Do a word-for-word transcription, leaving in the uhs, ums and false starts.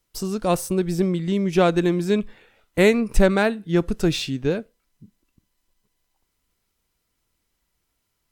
bağımsızlık aslında bizim milli mücadelemizin en temel yapı taşıydı.